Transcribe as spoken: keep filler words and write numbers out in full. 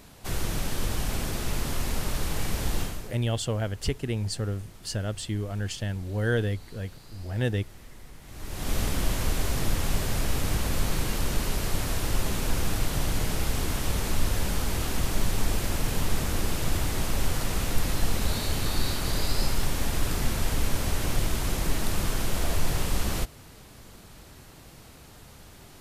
And you also have a ticketing sort of set up, so you understand where they, like, when are they.